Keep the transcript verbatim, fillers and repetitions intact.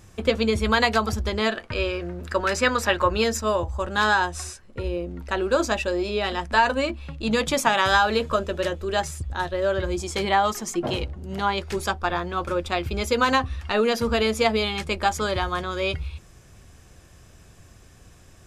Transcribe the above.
Este fin de semana que vamos a tener, eh, como decíamos al comienzo, jornadas eh, calurosas, yo diría, en la tarde, y noches agradables con temperaturas alrededor de los dieciséis grados, así que no hay excusas para no aprovechar el fin de semana. Algunas sugerencias vienen en este caso de la mano de